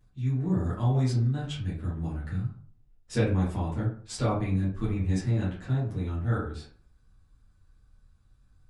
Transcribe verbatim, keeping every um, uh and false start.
"You were always a matchmaker, Monica," said my father, stopping and putting his hand kindly on hers.